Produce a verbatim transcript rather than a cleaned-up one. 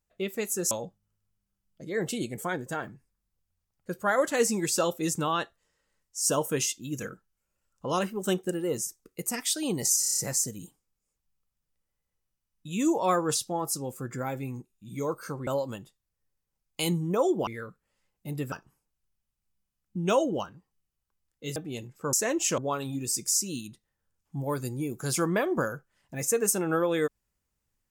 if it's a skill, I guarantee you can find the time. Because prioritizing yourself is not selfish either. A lot of people think that it is. It's actually a necessity. You are responsible for driving your career development, and no one here in development. No one is champion for essential wanting you to succeed more than you. Because remember, and I said this in an earlier,